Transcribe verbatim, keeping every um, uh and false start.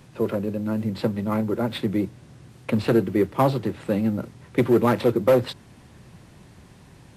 thought I did in nineteen seventy-nine would actually be considered to be a positive thing, and that people would like to look at both